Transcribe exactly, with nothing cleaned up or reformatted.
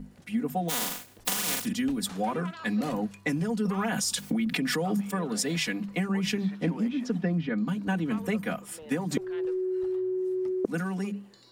beautiful lawn. To do is water and mow, and they'll do the rest. Weed control, fertilization, aeration, and even some things you might not even think of. They'll do literally